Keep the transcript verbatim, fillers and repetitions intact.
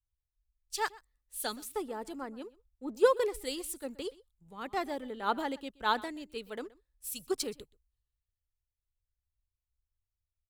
ఛ! సంస్థ యాజమాన్యం ఉద్యోగుల శ్రేయస్సు కంటే వాటాదారుల లాభాలకే ప్రాధాన్యత ఇవ్వడం సిగ్గుచేటు.